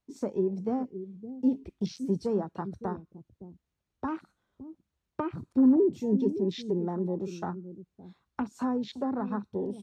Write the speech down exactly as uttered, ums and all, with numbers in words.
ise evde ip işsice yatakta. Bax, bax bunun üçün getmişdim mən vuruşa. Asayişdə rahat olsun.